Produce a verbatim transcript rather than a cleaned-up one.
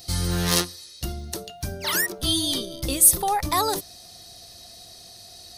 E is for elephant.